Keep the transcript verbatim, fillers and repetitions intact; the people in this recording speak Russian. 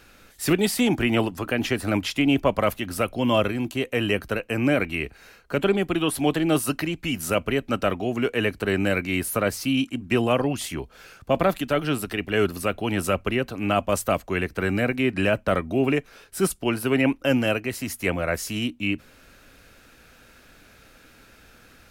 Сегодня Сейм принял в окончательном чтении поправки к закону о рынке электроэнергии, которыми предусмотрено закрепить запрет на торговлю электроэнергией с Россией и Беларусью. Поправки также закрепляют в законе запрет на поставку электроэнергии для торговли с использованием энергосистемы России и Беларуси.